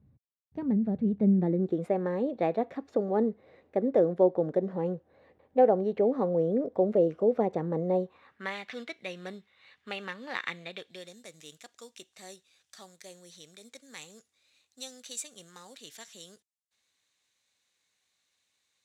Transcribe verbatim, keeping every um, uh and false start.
Các mảnh vỡ thủy tinh và linh kiện xe máy rải rác khắp xung quanh, cảnh tượng vô cùng kinh hoàng. Lao động di trú họ Nguyễn cũng vì cú va chạm mạnh này mà thương tích đầy mình. May mắn là anh đã được đưa đến bệnh viện cấp cứu kịp thời, không gây nguy hiểm đến tính mạng. Nhưng khi xét nghiệm máu thì phát hiện